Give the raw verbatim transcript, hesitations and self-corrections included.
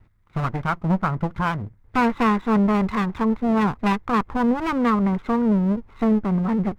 สวัสดีครับคุณผู้ฟังทุกท่านประชาชนเดินทางท่องเที่ยวและกลับภูมิลำเนาในช่วงนี้ซึ่งเป็นวันหยุด